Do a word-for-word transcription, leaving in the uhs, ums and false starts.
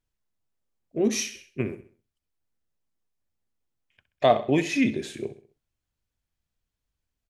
美味しい、うん。あ、美味しいですよ。